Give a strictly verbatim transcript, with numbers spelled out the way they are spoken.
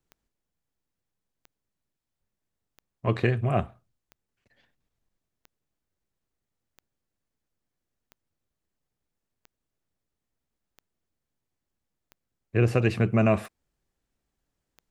Okay, wow. Ja, das hatte ich mit meiner